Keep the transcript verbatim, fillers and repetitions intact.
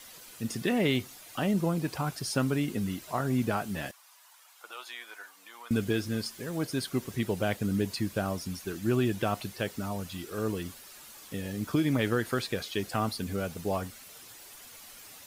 And today, I am going to talk to somebody in the R E dot net. For those of you that are new in the business, there was this group of people back in the mid two thousands that really adopted technology early, including my very first guest, Jay Thompson, who had the blog